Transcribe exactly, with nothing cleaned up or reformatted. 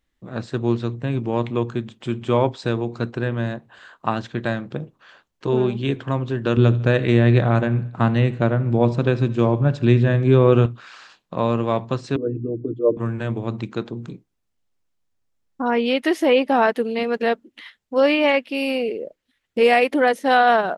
ऐसे बोल सकते हैं कि बहुत लोग के जो जॉब्स है वो खतरे में है आज के टाइम पे। तो हम्म। ये थोड़ा मुझे डर लगता है, एआई के आरन आने के कारण बहुत सारे ऐसे जॉब ना चली जाएंगी, और और वापस से वही लोगों को जॉब ढूंढने में बहुत दिक्कत होगी। हाँ, ये तो सही कहा तुमने। मतलब वही है कि एआई थोड़ा सा